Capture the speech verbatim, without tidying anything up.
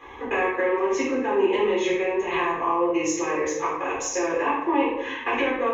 background. Once you click on the image, you're going to have all of these sliders pop up. So at that point, after I've got